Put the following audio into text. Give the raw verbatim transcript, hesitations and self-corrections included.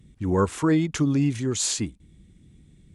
You are free to leave your seat.